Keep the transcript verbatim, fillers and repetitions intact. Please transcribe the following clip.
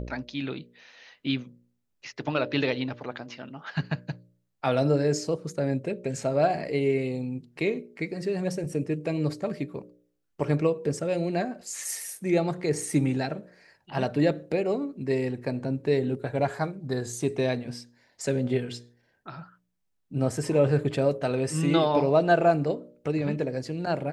tranquilo y, y que se te ponga la piel de gallina por la canción, ¿no? Hablando de eso, justamente, pensaba en qué, qué canciones me hacen sentir tan nostálgico. Por ejemplo, pensaba en una, s- digamos que similar a Ujú. la tuya, pero del cantante Lucas Graham de siete años, Seven Years. Ajá. No sé si lo habrás escuchado, tal vez sí, pero va No. narrando, Ujú. prácticamente la canción narra